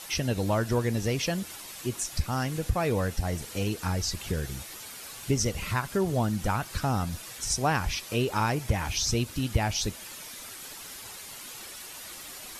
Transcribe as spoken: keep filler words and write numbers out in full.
at a large organization, it's time to prioritize A I security. Visit hackerone.com slash AI dash safety dash security.